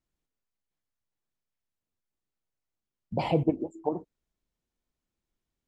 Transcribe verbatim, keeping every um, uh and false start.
بحب الاي سبورت.